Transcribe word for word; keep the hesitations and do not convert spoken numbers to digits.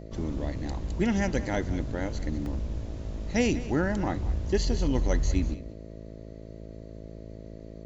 doing right now. We don't have that guy from Nebraska anymore. Hey, where am I? This doesn't look like C B.